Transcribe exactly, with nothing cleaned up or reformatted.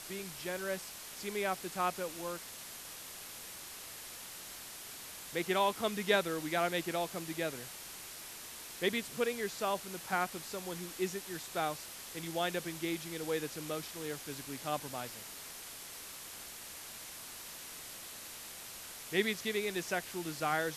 being generous. See me off the top at work. Make it all come together. We got to make it all come together. Maybe it's putting yourself in the path of someone who isn't your spouse and you wind up engaging in a way that's emotionally or physically compromising. Maybe it's giving into sexual desires